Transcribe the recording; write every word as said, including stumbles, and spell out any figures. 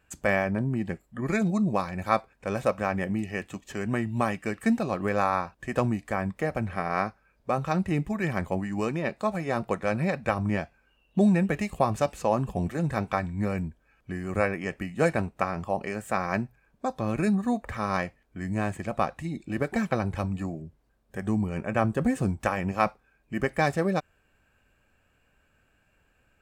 สแปร์นั้นมีแต่เรื่องวุ่นวายนะครับแต่ละสัปดาห์เนี่ยมีเหตุฉุกเฉินใหม่ๆเกิดขึ้นตลอดเวลาที่ต้องมีการแก้ปัญหาบางครั้งทีมผู้บริหารของ WeWork เนี่ยก็พยายามกดดันให้อดัมเนี่ยมุ่งเน้นไปที่ความซับซ้อนของเรื่องทางการเงินหรือรายละเอียดปลีกย่อยต่างๆของเอกสารมากกว่าเรื่องรูปถ่ายหรืองานศิลปะที่รีเบคก้ากำลังทำอยู่แต่ดูเหมือนอดัมจะไม่สนใจนะครับรีเบคก้าใช้เวลา